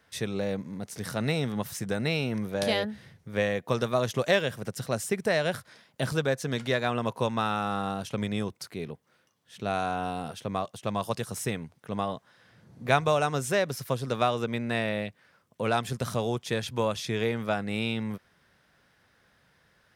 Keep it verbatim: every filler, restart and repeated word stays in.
של מצליחנים ומפסידנים, ו... כן. וכל דבר יש לו ערך, ואתה צריך להשיג את הערך, איך זה בעצם מגיע גם למקום ה... של המיניות, כאילו, של, ה... של, המע... של המערכות יחסים. כלומר, גם בעולם הזה, בסופו של דבר, זה מין אה, עולם של תחרות שיש בו עשירים ועניים,